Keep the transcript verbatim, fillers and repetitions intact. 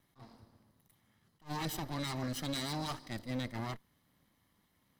Todo eso con una evolución de deudas que tiene que ver